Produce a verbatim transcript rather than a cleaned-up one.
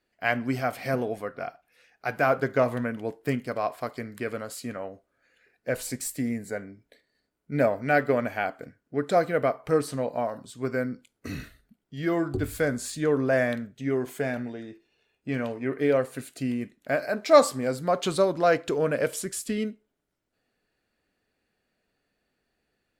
and we have hell over that. I doubt the government will think about fucking giving us, you know, F sixteens and no, not going to happen. We're talking about personal arms within your defense, your land, your family, you know, your A R fifteen. And, and trust me, as much as I would like to own an F sixteen,